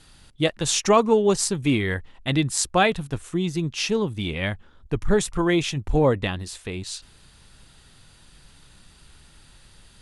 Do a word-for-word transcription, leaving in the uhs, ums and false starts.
Yet the struggle was severe, and in spite of the freezing chill of the air, the perspiration poured down his face.